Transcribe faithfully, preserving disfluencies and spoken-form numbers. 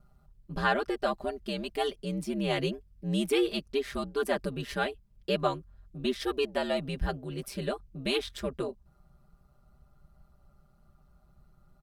ভারতে তখন chemical engineering নিজেই একটি সদ্যোজাত বিষয় এবং বিশ্ববিদ্যালয় বিভাগগুলি ছিল বেশ ছোট।